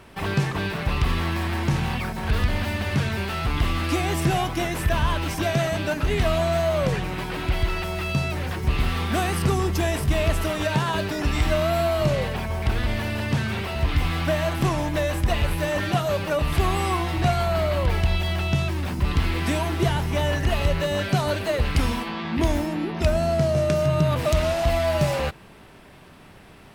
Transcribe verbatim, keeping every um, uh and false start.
¿Qué es lo que está diciendo el río? No escucho, es que estoy aturdido. Perfumes desde lo profundo de un viaje alrededor de tu mundo.